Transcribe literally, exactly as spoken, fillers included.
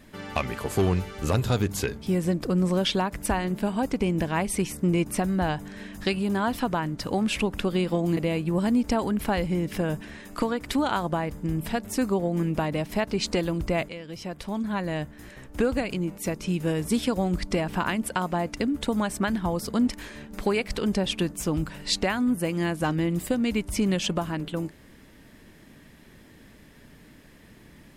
Am Mikrofon Sandra Witze. Hier sind unsere Schlagzeilen für heute, den dreißigsten Dezember. Regionalverband, Umstrukturierung der Johanniter-Unfallhilfe, Korrekturarbeiten, Verzögerungen bei der Fertigstellung der Ericher Turnhalle, Bürgerinitiative, Sicherung der Vereinsarbeit im Thomas-Mann-Haus und Projektunterstützung, Sternsänger sammeln für medizinische Behandlung.